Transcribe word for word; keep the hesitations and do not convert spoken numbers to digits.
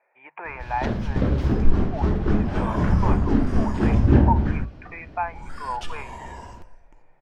一队来自西部旅的特种部队奉命推翻一个位于